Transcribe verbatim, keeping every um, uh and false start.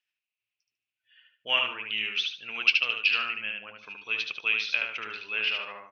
Wandering years, in which a journeyman went from place to place after his leisure.